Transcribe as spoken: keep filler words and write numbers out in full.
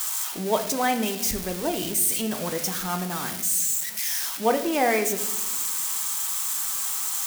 What do I need to release in order to harmonize? What are the areas of